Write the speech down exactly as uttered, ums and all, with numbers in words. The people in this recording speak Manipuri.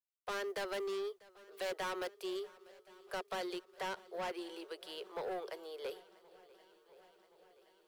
ꯄꯥꯟꯗꯚꯅꯤ, ꯚꯦꯗꯃꯇꯤ, ꯀꯄꯥꯂꯤꯛꯇ ꯋꯥꯔꯤ ꯂꯤꯕꯒꯤ ꯃꯑꯣꯡ ꯑꯅꯤ ꯂꯩ꯫